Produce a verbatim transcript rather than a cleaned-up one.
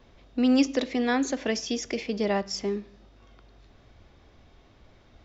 министр финансов российской федерации